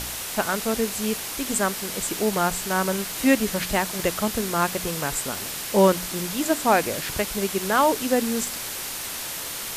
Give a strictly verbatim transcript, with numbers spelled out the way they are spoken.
verantwortet sie die gesamten S E O-Maßnahmen für die Verstärkung der Content-Marketing-Maßnahmen. Und in dieser Folge sprechen wir genau über dieses